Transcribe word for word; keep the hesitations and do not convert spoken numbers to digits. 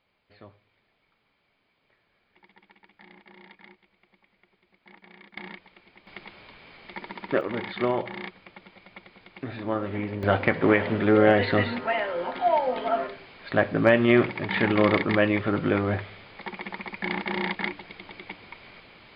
eso. Little bit slow. This is one of the reasons I kept away from Blu-ray I S Os. Select the menu, it should load up the menu for the Blu-ray.